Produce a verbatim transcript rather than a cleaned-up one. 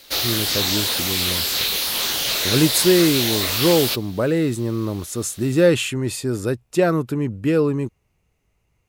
минус один соединился. В лице его, желтом, болезненном, со слезящимися, затянутыми белыми